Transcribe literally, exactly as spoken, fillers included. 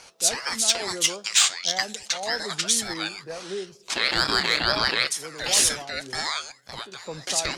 That's the Nile River and all the greenery that lives where the water line is from side to